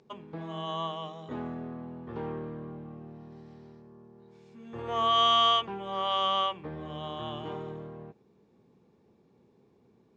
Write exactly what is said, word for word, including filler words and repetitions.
Mama, Mama, Mama.